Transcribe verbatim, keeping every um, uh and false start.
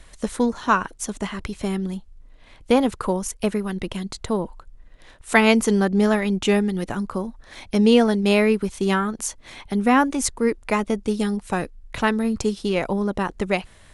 the full hearts of the happy family. Then, of course, everyone began to talk. Franz and Ludmilla in German with Uncle, Emil and Mary with the aunts, and round this group gathered the young folk, clamouring to hear all about the wreck.